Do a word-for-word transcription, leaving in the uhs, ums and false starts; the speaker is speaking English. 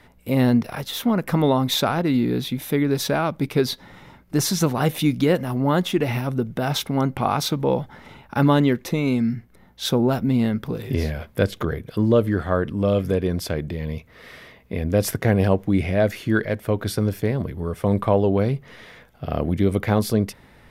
And I just want to come alongside of you as you figure this out, because this is the life you get, and I want you to have the best one possible. I'm on your team, so let me in, please. Yeah, that's great. I love your heart. Love that insight, Danny. And that's the kind of help we have here at Focus on the Family. We're a phone call away. Uh, we do have a counseling team.